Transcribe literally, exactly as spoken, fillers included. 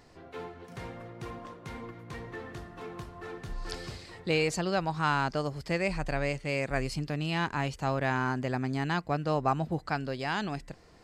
Les saludamos a todos ustedes a través de Radio Sintonía a esta hora de la mañana, cuando vamos buscando ya nuestra